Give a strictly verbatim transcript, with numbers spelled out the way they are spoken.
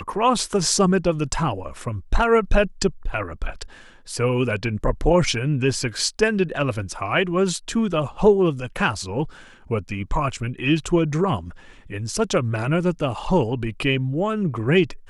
across the summit of the tower from parapet to parapet, so that in proportion this extended elephant's hide was to the whole of the castle what the parchment is to a drum, in such a manner that the whole became one great